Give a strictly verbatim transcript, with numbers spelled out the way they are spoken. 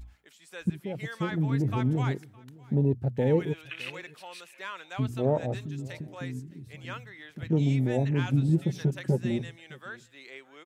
If she says, if you hear my voice, clap twice. Okay, with a way to calm us down. And that was something that didn't just take place in younger years, but even as a student at Texas A and M University, a